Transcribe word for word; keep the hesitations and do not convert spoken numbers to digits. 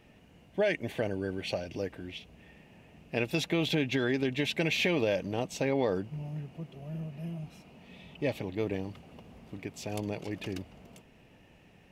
right in front of Riverside Liquors. And if this goes to a jury, they're just going to show that and not say a word. You want me to put the wire down? Yeah, if it'll go down. We'll get sound that way too.